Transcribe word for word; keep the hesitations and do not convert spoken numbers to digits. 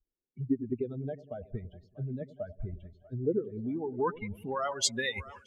He did it again on the next five pages, and the next five pages. And literally, we were working four hours a day